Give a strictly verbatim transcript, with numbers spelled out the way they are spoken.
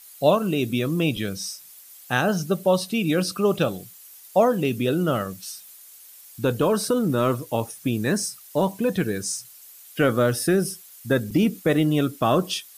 or labium majus, as the posterior scrotal or labial nerves. The dorsal nerve of penis or clitoris traverses the deep perineal pouch